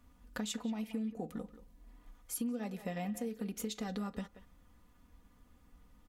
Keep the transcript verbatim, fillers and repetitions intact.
Ca și cum ai fi un cuplu. Singura diferență e că lipsește a doua persoană.